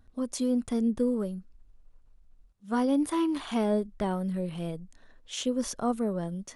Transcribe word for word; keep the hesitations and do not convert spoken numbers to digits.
What do you intend doing?" Valentine held down her head. She was overwhelmed.